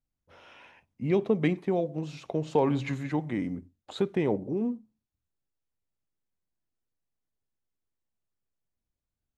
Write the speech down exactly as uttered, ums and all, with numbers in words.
E eu também tenho alguns consoles de videogame. Você tem algum?